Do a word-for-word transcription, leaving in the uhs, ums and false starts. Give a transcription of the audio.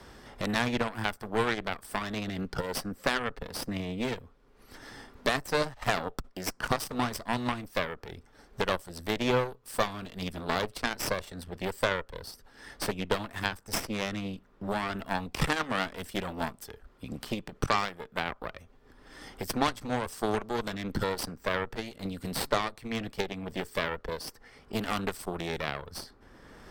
And now you don't have to worry about finding an in-person therapist near you. BetterHelp is customized online therapy that offers video, phone, and even live chat sessions with your therapist, so you don't have to see anyone on camera if you don't want to. You can keep it private that way. It's much more affordable than in-person therapy, and you can start communicating with your therapist in under forty-eight hours.